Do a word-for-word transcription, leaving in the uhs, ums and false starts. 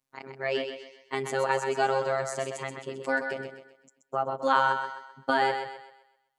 right? And so as we got older, our study time became work and blah, blah, blah. But